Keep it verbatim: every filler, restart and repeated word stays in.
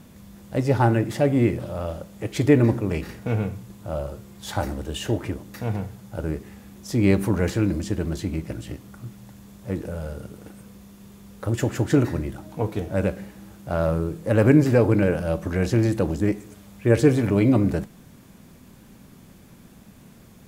ꯑꯩꯁꯦ ꯍꯥꯟꯅ ꯏꯁꯥꯒꯤ ꯑꯦꯛꯁꯤꯗꯦꯟ ꯑꯃꯈꯛ ꯂꯩ ꯁꯥꯟꯅꯕꯗ ꯁꯣꯛꯈꯤꯕ ꯑꯗꯨꯒꯤ ꯁꯤꯒꯤ ꯐꯨꯜ ꯔꯦꯁꯜ ꯅꯨꯃꯤꯠꯁꯤꯗ ꯃꯁꯤꯒꯤ ꯀꯩꯅꯣꯁꯦ ꯈꯪꯁꯣꯛ ꯁꯣꯛꯆꯤꯜꯂꯛꯄꯅꯤꯗ ꯑꯣꯀꯦ ꯑꯗ ꯑꯦꯂꯚꯦꯟꯁꯤꯗ ꯑꯩꯈꯣꯏꯅ ꯐꯨꯜ ꯔꯦꯁꯜꯁꯤ ꯇꯧꯕꯁꯤꯗ ꯔꯤꯍꯔꯁꯦꯜꯁꯤ ꯂꯣꯏ ꯉꯝꯗ